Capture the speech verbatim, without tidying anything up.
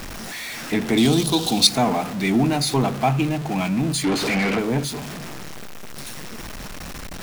El periódico constaba de una sola página con anuncios en el reverso.